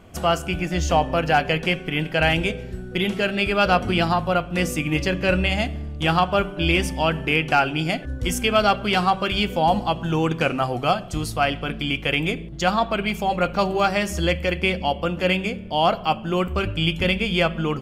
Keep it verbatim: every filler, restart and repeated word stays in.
आसपास की किसी शॉप पर जाकर के प्रिंट कराएंगे। प्रिंट करने के बाद आपको यहाँ पर अपने सिग्नेचर करने हैं, यहाँ पर प्लेस और डेट डालनी है। इसके बाद आपको यहाँ पर ये फॉर्म अपलोड करना होगा। चूज फाइल पर क्लिक करेंगे, जहां पर भी फॉर्म रखा हुआ है सिलेक्ट करके ओपन करेंगे और अपलोड पर क्लिक करेंगे। ये अपलोड